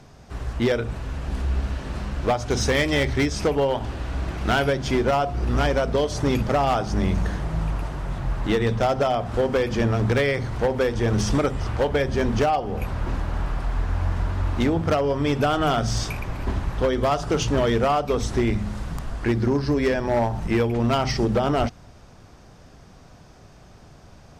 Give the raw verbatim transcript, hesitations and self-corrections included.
jer vaskrsenje je Hristovo najveći rad, najradosniji praznik, jer je tada pobeđen greh, pobeđen smrt, pobeđen đavo. I upravo mi danas toj vaskršnjoj radosti pridružujemo i ovu našu današnju